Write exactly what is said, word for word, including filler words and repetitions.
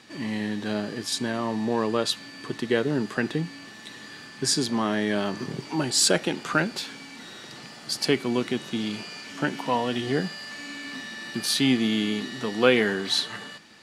and uh, it's now more or less put together and printing. This is my um, my second print. Let's take a look at the print quality here. You can see the the layers